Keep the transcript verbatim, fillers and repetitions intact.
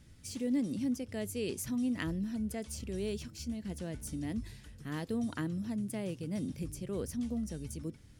치료는 현재까지 성인 암 환자 치료에 혁신을 가져왔지만 아동 암 환자에게는 대체로 성공적이지 못